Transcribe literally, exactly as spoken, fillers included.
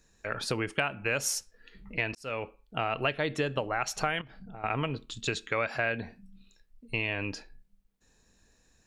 there. So we've got this. And so uh, like I did the last time, uh, I'm going to just go ahead and